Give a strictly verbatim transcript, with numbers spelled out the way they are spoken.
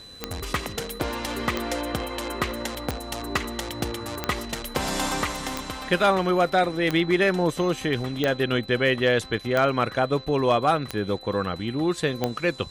Que tal? Moi boa tarde. Viviremos hoxe un día de Noitevella especial marcado polo avance do coronavirus, en concreto